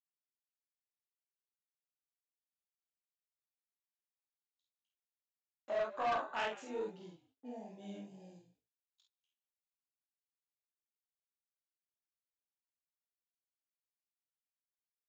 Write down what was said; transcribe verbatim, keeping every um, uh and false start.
Ẹ̀kọ àti ògì wù mí mu.